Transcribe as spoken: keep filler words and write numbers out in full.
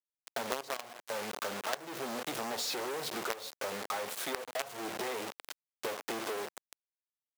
And those are, um, um, I believe, even more serious because um, I feel every day that people